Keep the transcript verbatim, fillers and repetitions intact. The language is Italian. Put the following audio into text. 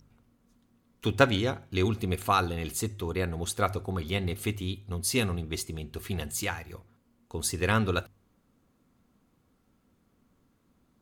Tuttavia, le ultime falle nel settore hanno mostrato come gli N F T non siano un investimento finanziario, considerando la